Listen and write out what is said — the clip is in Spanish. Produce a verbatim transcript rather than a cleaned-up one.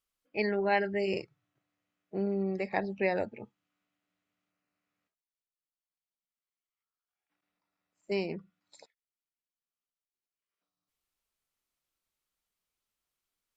en lugar de mm, dejar sufrir al otro. Sí,